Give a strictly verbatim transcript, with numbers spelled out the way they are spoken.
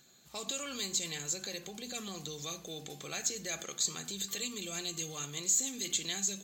Autorul menționează că Republica Moldova, cu o populație de aproximativ trei milioane de oameni, se învecinează